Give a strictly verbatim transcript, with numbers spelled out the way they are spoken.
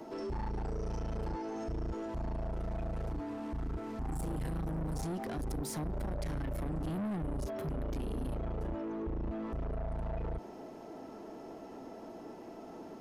Sie hören Musik aus dem Songportal von gamernews punkt de.